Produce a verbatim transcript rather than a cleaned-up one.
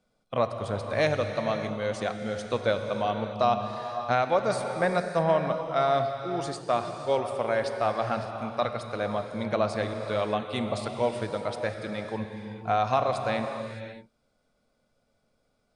ratkaisuja sitten ehdottamaankin myös ja myös toteuttamaan, mutta ää, voitaisiin mennä tuohon uusista golfareista vähän sitten tarkastelemaan, että minkälaisia juttuja ollaan kimpassa Golfliiton kanssa tehty niin kuin ää, harrastajien